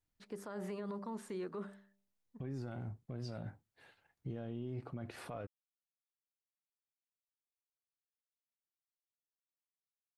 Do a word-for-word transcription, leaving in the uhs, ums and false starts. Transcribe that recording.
Acho que sozinho eu não consigo. Pois é, pois é. E aí, como é que faz?